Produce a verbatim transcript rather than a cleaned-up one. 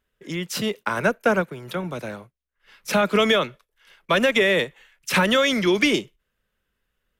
잃지 않았다라고 인정받아요. 자, 그러면 만약에 자녀인 욥이